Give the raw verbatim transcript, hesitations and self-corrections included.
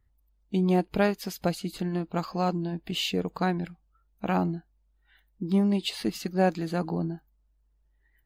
И не отправиться в спасительную прохладную пещеру-камеру рано. Дневные часы всегда для загона.